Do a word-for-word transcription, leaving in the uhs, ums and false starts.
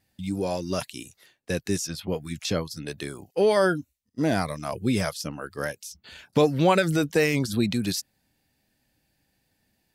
you all lucky that this is what we've chosen to do. Or, I don't know, we have some regrets. But one of the things we do to